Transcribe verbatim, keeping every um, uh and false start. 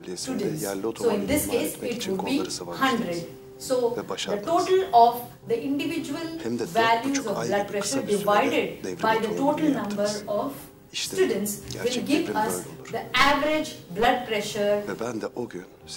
students. So in this case, it would be one hundred. So the total of the individual values of blood pressure divided by the total number of students will give us the average blood pressure